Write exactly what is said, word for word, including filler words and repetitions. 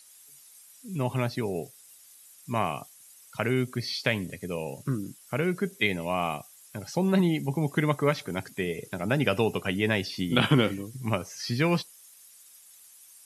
の話を、まあ、軽くしたいんだけど、うん、軽くっていうのは、なんかそんなに僕も車詳しくなくて、なんか何がどうとか言えないし、なるほど。まあ、試乗